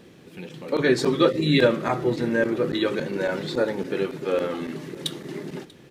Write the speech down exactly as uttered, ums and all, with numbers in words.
finished product. Okay, so we've got the um, apples in there, we've got the yogurt in there. I'm just adding a bit of um,